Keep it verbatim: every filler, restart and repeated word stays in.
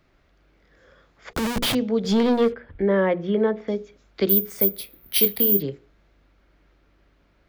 включи будильник на одиннадцать тридцать четыре